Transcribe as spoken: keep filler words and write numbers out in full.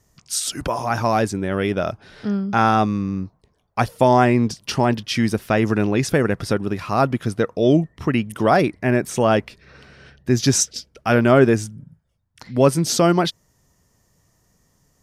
super high highs in there either. Mm. Um, I find trying to choose a favorite and least favorite episode really hard because they're all pretty great. And it's like, there's just, I don't know, there's wasn't so much